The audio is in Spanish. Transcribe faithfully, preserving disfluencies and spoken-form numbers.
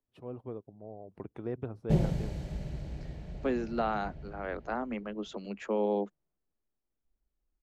el juego, como por qué le empezaste a dedicar tiempo. Pues la, la verdad, a mí me gustó mucho